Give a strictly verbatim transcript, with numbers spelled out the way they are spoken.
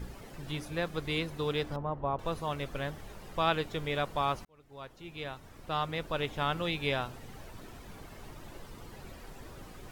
जिसलै बदेस दौरे थमां बापस औने परैंत्त भारत च मेरा पासपोर्ट गोआची गेआ तां में परेशान होई गेआ।